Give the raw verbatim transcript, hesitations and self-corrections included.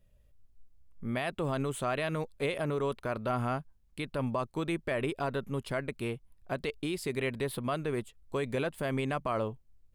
ਮੈਂ ਤੁਹਾਨੂੰ ਸਾਰਿਆਂ ਨੂੰ ਇਹ ਅਨੁਰੋਧ ਕਰਦਾ ਹਾਂ ਕਿ ਤੰਬਾਕੂ ਦੀ ਭੈੜੀ ਆਦਤ ਨੂੰ ਛੱਡ ਕੇ ਅਤੇ ਈ ਸਿਗਰਟ ਦੇ ਸੰਬੰਧ ਵਿੱਚ ਕੋਈ ਗ਼ਲਤਫ਼ਹਿਮੀ ਨਾ ਪਾਲੋ।